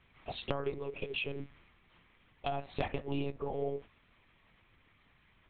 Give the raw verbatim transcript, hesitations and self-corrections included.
a starting location. Uh, secondly, a goal.